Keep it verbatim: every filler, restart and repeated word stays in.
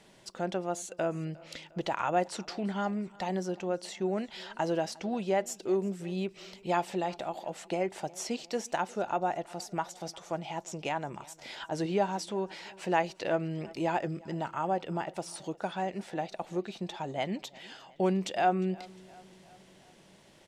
Es könnte was ähm, mit der Arbeit zu tun haben, deine Situation. Also, dass du jetzt irgendwie, ja, vielleicht auch auf Geld verzichtest, dafür aber etwas machst, was du von Herzen gerne machst. Also hier hast du vielleicht, ähm, ja, im, in der Arbeit immer etwas zurückgehalten, vielleicht auch wirklich ein Talent. Und ähm,